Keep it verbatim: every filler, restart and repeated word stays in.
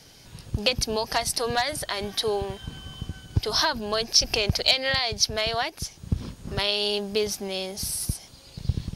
get more customers and to to have more chicken, to enlarge my what? My business.